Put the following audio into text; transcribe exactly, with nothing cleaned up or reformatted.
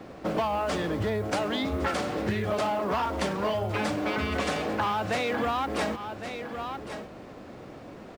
Bar in a gay Paris, people are rock and roll. Are they rockin'? Are they rockin'?